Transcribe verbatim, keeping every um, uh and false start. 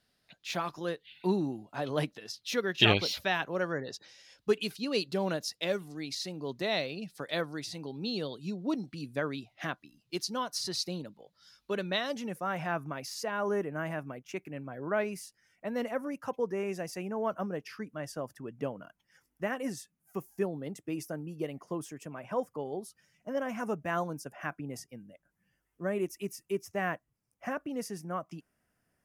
chocolate. Ooh, I like this. Sugar, chocolate, yes. fat, whatever it is. But if you ate donuts every single day for every single meal, you wouldn't be very happy. It's not sustainable. But imagine if I have my salad and I have my chicken and my rice, and then every couple days I say, you know what, I'm going to treat myself to a donut. That is fulfillment based on me getting closer to my health goals. And then I have a balance of happiness in there, right? It's, it's, it's that happiness is not the